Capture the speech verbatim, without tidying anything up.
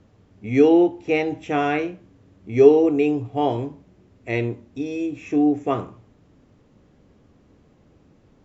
Yeo Kian Chai Yeo Ning Hong and Ye Shufang